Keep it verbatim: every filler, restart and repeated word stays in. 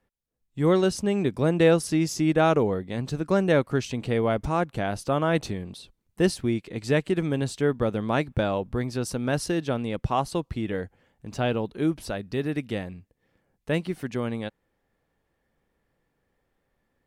You're listening to Glendale C C dot org and to the Glendale Christian K Y podcast on iTunes. This week, Executive Minister Brother Mike Bell brings us a message on the Apostle Peter entitled, Oops, I Did It Again. Thank you for joining us.